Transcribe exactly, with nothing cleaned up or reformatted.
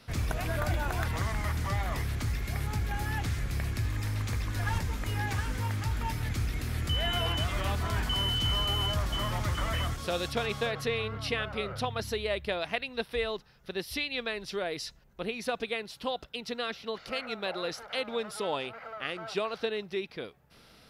So the twenty thirteen champion Tomas Sayeko heading the field for the senior men's race, but he's up against top international Kenyan medalist Edwin Soy and Jonathan Ndiku.